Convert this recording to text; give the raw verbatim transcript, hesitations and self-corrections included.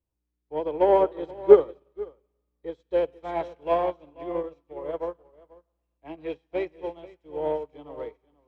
For the Lord is good. His steadfast love endures forever, and his faithfulness to all generations.